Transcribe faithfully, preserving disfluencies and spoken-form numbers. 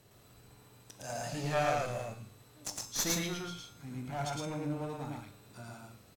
Uh, he had uh, seizures, and he passed away in the middle of the night. Uh,